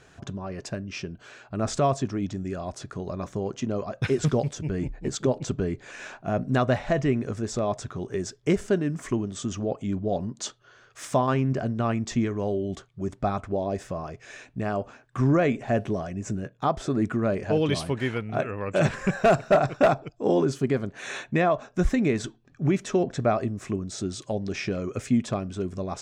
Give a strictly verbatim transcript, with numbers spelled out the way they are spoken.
my attention, and I started reading the article, and I thought, you know, it's got to be, it's got to be. Um, now, the heading of this article is, "If an influencer's what you want, find a ninety-year-old with bad Wi-Fi." Now, great headline, isn't it? Absolutely great headline. All is forgiven, uh, Roger. All is forgiven. Now, the thing is, we've talked about influencers on the show a few times over the last